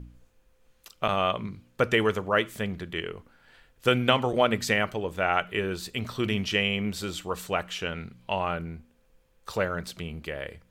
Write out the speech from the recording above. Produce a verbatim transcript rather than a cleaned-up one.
um, but they were the right thing to do. The number one example of that is including James's reflection on Clarence being gay.